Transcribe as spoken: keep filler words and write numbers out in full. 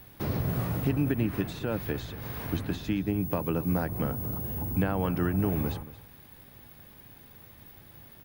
Hidden beneath its surface was the seething bubble of magma, now under enormous